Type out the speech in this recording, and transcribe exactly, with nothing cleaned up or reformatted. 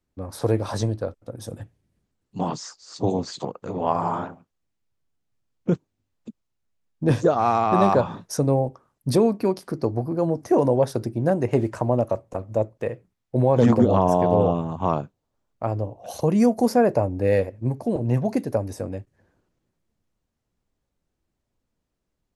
まあ、それが初めてだったんですよね。まあ、そうそう。うわで、ーいやで、なんか、ー、その状況を聞くと、僕がもう手を伸ばした時になんで蛇噛まなかったんだって思われるよく、あと思うんですけど、あ、はい。あの、掘り起こされたんで、向こうも寝ぼけてたんですよね。